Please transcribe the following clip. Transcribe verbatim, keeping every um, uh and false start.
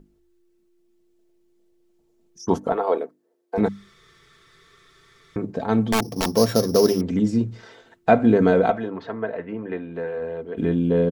شوف انا هقول لك. انا كنت عنده تمنتاشر دوري انجليزي قبل ما قبل المسمى القديم لل...